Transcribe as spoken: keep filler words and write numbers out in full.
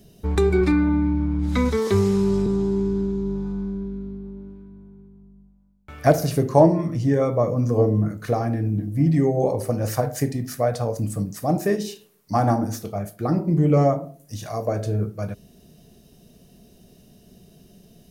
Herzlich willkommen hier bei unserem kleinen Video von der Site City zwanzig fünfundzwanzig. Mein Name ist Ralf Blankenbühler. Ich arbeite bei der